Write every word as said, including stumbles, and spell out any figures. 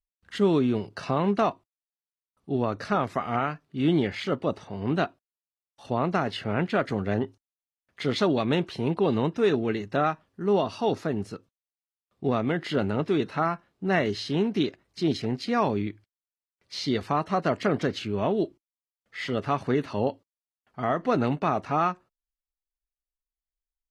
祝永康道：我看法与你是不同的。黄大全这种人只是我们贫雇农队伍里的落后分子，我们只能对他耐心地进行教育，启发他的政治觉悟，使他回头，而不能把他